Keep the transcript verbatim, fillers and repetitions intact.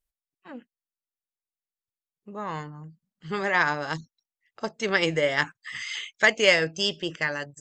Mm, buono, brava, ottima idea. Infatti è tipica la